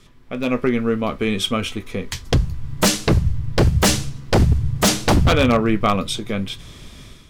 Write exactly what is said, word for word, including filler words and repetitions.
And then I bring in room might be and it's mostly kick. And then I rebalance again.